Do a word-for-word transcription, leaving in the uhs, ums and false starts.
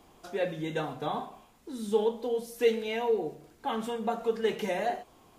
Puis habillé d'antan, zoto seigneur, quand son bat contre les quais,